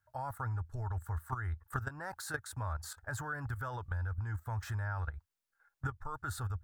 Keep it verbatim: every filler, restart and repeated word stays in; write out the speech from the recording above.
offering the portal for free for the next six months as we're in development of new functionality. The purpose of the